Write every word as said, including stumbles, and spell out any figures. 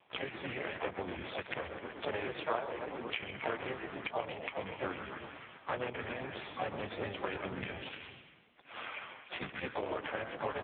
Tracy S W Secretary. Today is Friday, June thirtieth, twenty twenty-three. I'm in the news. I'm Missus Raven News. Two people were transported